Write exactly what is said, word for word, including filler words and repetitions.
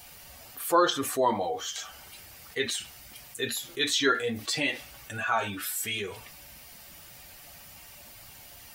first and foremost, it's it's it's your intent and how you feel.